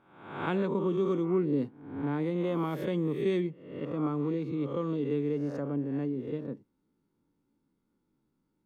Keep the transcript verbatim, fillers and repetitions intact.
hande koko jogori wulde nange nge ma feeñ no feewi ete ma nguleyki tolno e degré ji capanɗe nayi e jeetati